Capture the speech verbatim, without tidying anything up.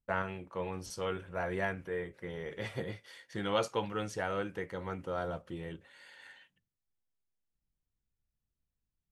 Están con un sol radiante que si no vas con bronceador te queman toda la piel.